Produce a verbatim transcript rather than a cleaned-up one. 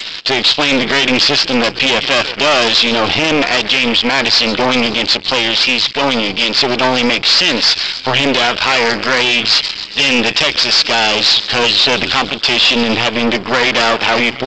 to explain the grading system that P F F does, you know, him at James Madison going against the players he's going against, it would only make sense for him to have higher grades than the Texas guys because of the competition and having to grade out how you